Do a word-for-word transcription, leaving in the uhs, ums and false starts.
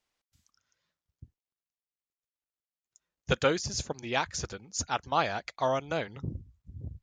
The doses from the accidents at Mayak are unknown.